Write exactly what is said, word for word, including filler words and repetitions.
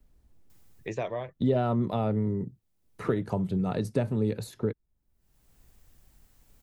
Is that right? Yeah, I'm I'm pretty confident that it's definitely a script.